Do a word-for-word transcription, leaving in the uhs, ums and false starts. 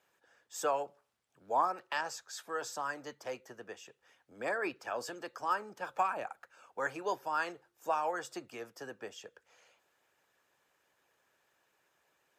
So Juan asks for a sign to take to the bishop. Mary tells him to climb Tepeyac, where he will find flowers to give to the bishop.